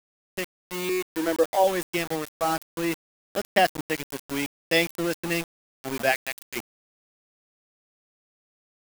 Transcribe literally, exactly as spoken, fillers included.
pick me. Remember, always gamble responsibly. Let's cash some tickets this week. Thanks for listening. We'll be back next week.